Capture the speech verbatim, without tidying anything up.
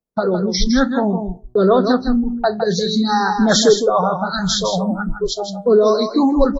فراموش نکن ولا تكونوا كالذين نسوا الله فانساهم انفسهم اولئک هم